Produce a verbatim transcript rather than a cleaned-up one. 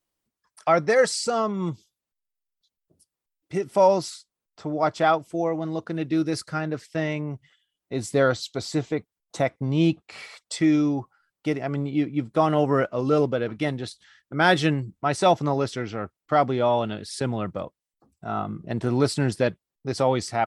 are there some pitfalls to watch out for when looking to do this kind of thing? Is there a specific technique to get? I mean, you, you've gone over it a little bit. Again, just imagine myself and the listeners are probably all in a similar boat. Um, and to the listeners that this always happens